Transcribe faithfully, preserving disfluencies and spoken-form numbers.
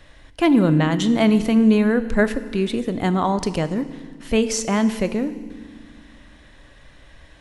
Can you imagine anything nearer perfect beauty than Emma altogether, face and figure?